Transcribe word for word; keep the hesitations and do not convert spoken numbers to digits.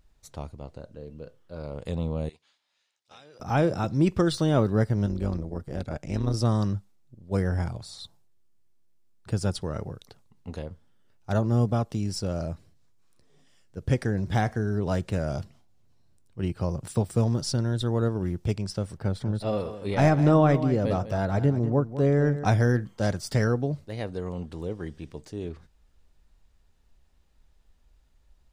let's talk about that day. But uh, anyway, I, I, I me personally, I would recommend going to work at an Amazon warehouse because that's where I worked. Okay. I don't know about these, uh, the picker and packer, like, uh, what do you call it? Fulfillment centers or whatever, where you're picking stuff for customers. Oh, yeah. I have I no idea no about that. I didn't, I didn't work, work there. there. I heard that it's terrible. They have their own delivery people, too.